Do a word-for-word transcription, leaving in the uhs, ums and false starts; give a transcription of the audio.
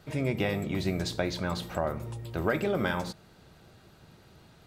Thing again using the Space Mouse Pro. The regular mouse